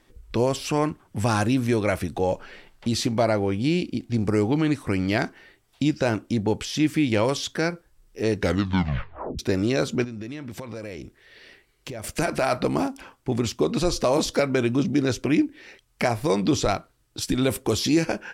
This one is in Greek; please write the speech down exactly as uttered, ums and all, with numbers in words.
τόσο βαρύ βιογραφικό. Η συμπαραγωγή την προηγούμενη χρονιά ήταν υποψήφοι για Όσκαρ ε, ταινίας με την ταινία Before the Rain. Και αυτά τα άτομα που βρισκόντουσαν στα Όσκαρ μερικούς μήνες πριν καθόντουσαν στη Λευκοσία